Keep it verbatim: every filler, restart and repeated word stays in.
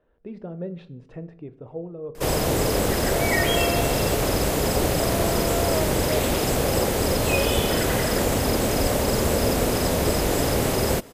These dimensions tend to give the whole lower part.